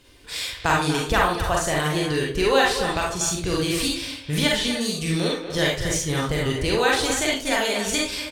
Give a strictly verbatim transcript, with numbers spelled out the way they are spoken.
Parmi les quarante-trois salariés de T O H qui ont participé au défi, Virginie Dumont, directrice clientèle de T O H, est celle qui a réalisé